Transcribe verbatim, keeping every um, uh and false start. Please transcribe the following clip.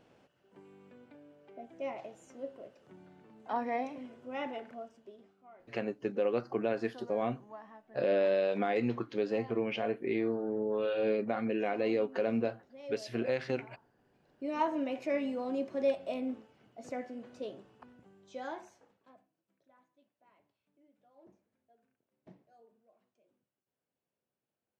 Like that, it's liquid. Okay. Grab it and pull it to be hard. كانت الدرجات كلها زفت طبعا، آه مع اني كنت بذاكر ومش عارف ايه وبعمل اللي عليا والكلام ده، بس في الاخر you have to make sure you only put it in a certain thing. Just a plastic bag. You don't, it'll, it'll rotten.